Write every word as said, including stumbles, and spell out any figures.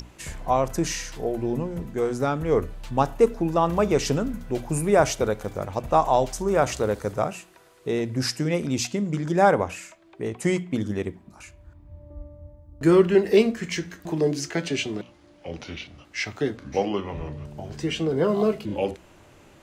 artış olduğunu gözlemliyorum. Madde kullanma yaşının dokuzlu yaşlara kadar, hatta altılı yaşlara kadar e, düştüğüne ilişkin bilgiler var. Ve TÜİK bilgileri bunlar. Gördüğün en küçük kullanıcısı kaç yaşında? altı yaşında. Şaka yapıyorsun. Vallahi ben. altı yaşında ne anlar ki? altı